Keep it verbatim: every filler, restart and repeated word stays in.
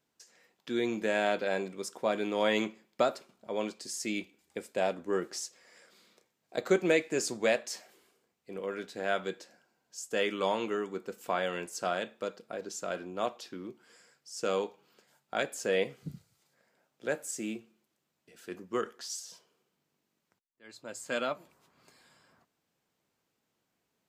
doing that, and it was quite annoying, but I wanted to see if that works. I could make this wet in order to have it stay longer with the fire inside, but I decided not to. So I'd say, let's see if it works. There's my setup.